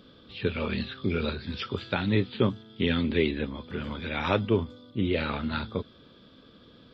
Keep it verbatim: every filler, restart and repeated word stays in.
Ćurovinsku železničku stanicu i onda idemo prema gradu i ja onako